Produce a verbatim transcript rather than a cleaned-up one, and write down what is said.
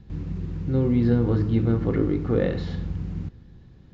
no reason was given for the request